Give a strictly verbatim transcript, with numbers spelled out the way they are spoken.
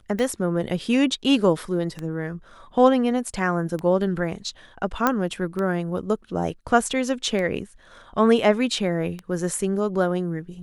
At this moment, a huge eagle flew into the room, holding in its talons a golden branch, upon which were growing what looked like clusters of cherries, only every cherry was a single glowing ruby.